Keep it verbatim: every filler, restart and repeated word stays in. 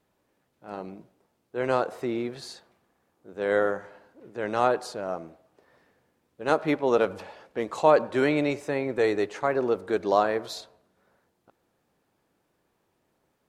Um, they're not thieves. They're they're not um, they're not people that have been caught doing anything. They they try to live good lives.